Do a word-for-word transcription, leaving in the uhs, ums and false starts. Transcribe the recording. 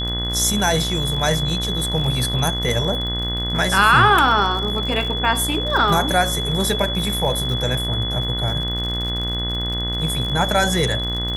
sinais de uso mais nítidos, como risco na tela. Mas, ah, enfim, não vou querer comprar assim, não. Na traseira, você pode pedir fotos do telefone, tá, pro cara. Enfim, na traseira,